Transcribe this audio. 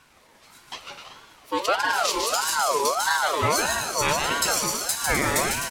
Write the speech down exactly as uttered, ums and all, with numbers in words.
Feature.